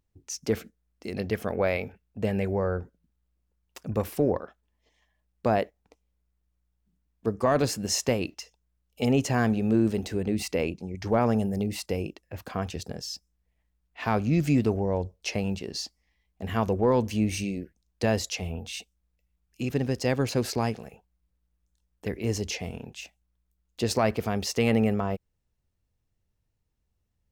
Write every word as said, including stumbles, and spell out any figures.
it's different in a different way than they were before. But regardless of the state, anytime you move into a new state and you're dwelling in the new state of consciousness, how you view the world changes, and how the world views you does change, even if it's ever so slightly. There is a change. Just like if I'm standing in my